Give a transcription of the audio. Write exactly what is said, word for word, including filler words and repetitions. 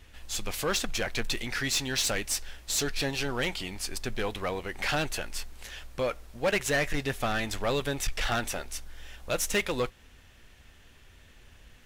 So the first objective to increasing your site's search engine rankings is to build relevant content. But what exactly defines relevant content? Let's take a look.